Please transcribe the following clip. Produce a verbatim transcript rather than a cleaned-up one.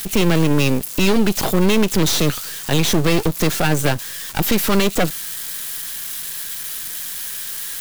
פוליטיים אלימים, איום ביטחוני מתמשך על יישובי עוטף עזה, עפיפוני